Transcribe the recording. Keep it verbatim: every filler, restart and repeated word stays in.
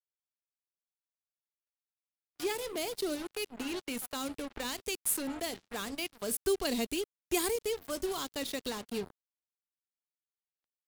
જ્યારે મેં જોયું કે ડીલ ડિસ્કાઉન્ટ ઉપરાંત એક સુંદર બ્રાન્ડેડ વસ્તુ પર હતી ત્યારે તે વધુ આકર્ષક લાગ્યું.